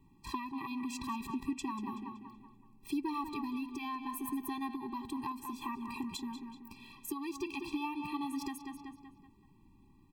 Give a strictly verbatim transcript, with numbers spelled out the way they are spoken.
tragen einen gestreiften Pyjama. Fieberhaft überlegt er, was es mit seiner Beobachtung auf sich haben könnte. So richtig erklären kann er sich das... das, das